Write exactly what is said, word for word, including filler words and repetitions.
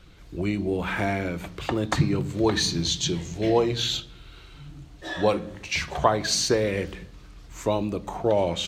we will have plenty of voices to voice what Christ said from the cross